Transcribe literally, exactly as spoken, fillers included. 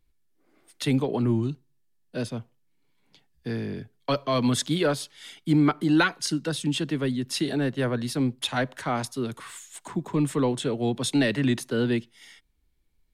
tænke over noget. Altså, øh, og, og måske også, i, i lang tid, der synes jeg, det var irriterende, at jeg var ligesom typecastet og kunne kun få lov til at råbe, og sådan er det lidt stadigvæk.